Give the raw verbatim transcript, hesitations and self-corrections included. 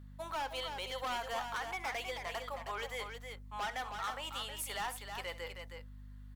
பூங்காவில் மெதுவாக அண்ணன் நடையில் நடக்கும் பொழுது மனம் அமைதியில் சிலாசிக்கிறது.